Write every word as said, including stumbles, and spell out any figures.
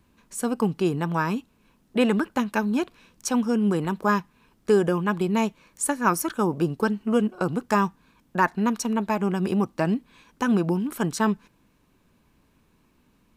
so với cùng kỳ năm ngoái. Đây là mức tăng cao nhất trong hơn mười năm qua. Từ đầu năm đến nay, xác gạo xuất khẩu bình quân luôn ở mức cao, đạt năm trăm năm mươi ba đô la Mỹ một tấn, tăng mười bốn phần trăm.